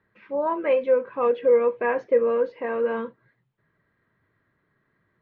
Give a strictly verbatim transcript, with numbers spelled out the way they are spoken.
Four major cultural festivals held on